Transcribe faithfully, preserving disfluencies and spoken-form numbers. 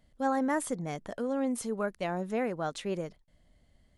Well, I must admit the Ullerans who work there are very well treated.